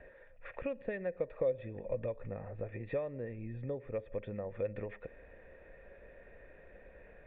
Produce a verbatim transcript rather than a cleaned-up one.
Wkrótce jednak odchodził od okna zawiedziony i znów rozpoczynał wędrówkę.